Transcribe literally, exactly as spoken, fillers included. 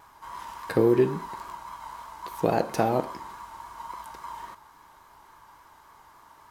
coated, flat top.